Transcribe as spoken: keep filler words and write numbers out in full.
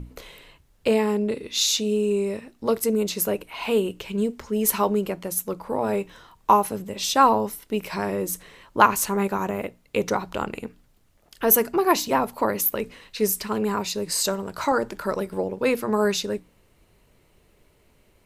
And she looked at me and she's like, hey, can you please help me get this LaCroix off of this shelf because last time I got it, it dropped on me. I was like, oh my gosh, yeah, of course. Like, she's telling me how she like stood on the cart, the cart like rolled away from her. She like